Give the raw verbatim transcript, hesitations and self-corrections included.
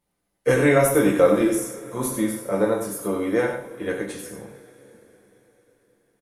Herri gazterik aldiz, guztiz alderantzizko bidea irakatsi zigun.